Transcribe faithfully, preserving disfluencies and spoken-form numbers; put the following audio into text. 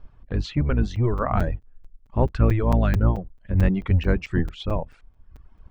As human as you or I, I'll tell you all I know, and then you can judge for yourself.